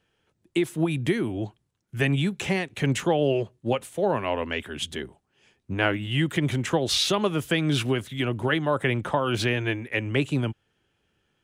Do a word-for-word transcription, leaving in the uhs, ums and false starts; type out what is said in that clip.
If we do, then you can't control what foreign automakers do. Now, you can control some of the things with, you know, gray marketing cars in and, and making them